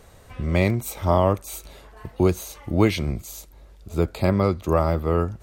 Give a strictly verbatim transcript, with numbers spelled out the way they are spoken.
Men's hearts with visions, the camel driver